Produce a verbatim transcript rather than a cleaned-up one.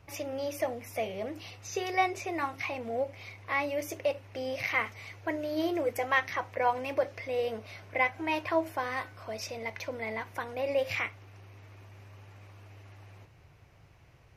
ชินนีส่งเสริมชื่อเล่นชื่อน้องไข่มุกอายุสิบเอ็ดปีค่ะวันนี้หนูจะมาขับร้องในบทเพลงรักแม่เท่าฟ้าขอเชิญรับชมและรับฟังได้เลยค่ะ